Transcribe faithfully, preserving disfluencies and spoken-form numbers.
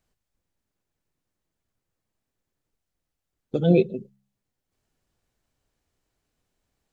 करेंगे।